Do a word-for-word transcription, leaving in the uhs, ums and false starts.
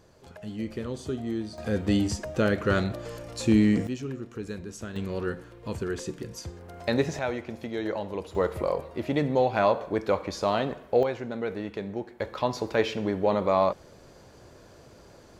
You can also use uh, these diagrams to visually represent the signing order of the recipients. And this is how you configure your envelopes workflow. If you need more help with DocuSign, always remember that you can book a consultation with one of our